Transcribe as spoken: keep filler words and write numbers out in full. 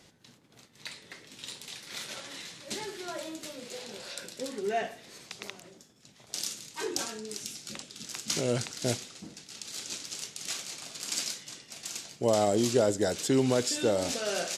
Don't do that. I'm done. Uh, wow, you guys got too much too stuff. Much.